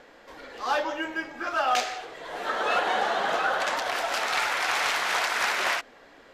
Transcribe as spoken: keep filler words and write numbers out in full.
Ay bugünlük bu kadar.